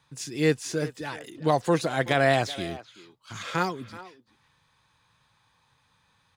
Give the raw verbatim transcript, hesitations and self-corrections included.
It's it's uh, I, well. First, I got to ask you, how